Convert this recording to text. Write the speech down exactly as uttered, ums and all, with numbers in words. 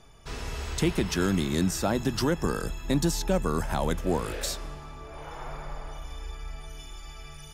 Take a journey inside the dripper and discover how it works.